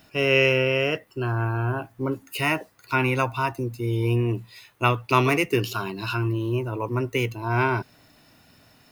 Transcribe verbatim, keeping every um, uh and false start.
เพชรนะมันแค่ครั้งนี้เราพลาดจริงๆเราเราไม่ได้ตื่นสายนะครั้งนี้แต่รถมันติดอะ